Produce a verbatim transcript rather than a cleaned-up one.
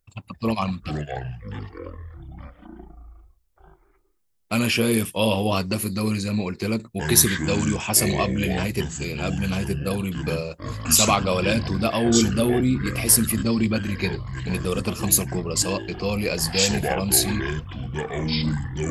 خططت لهم على المنتخب. انا شايف اه هو هداف الدوري زي ما قلت لك، وكسب الدوري وحسمه قبل نهايه الد- قبل نهايه الدوري بسبع جولات، وده اول دوري يتحسم فيه الدوري بدري كده من الدوريات الخمسه الكبرى، سواء ايطالي اسباني فرنسي.